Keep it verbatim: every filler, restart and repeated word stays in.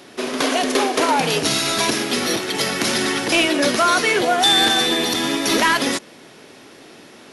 Let's go party in the Barbie world.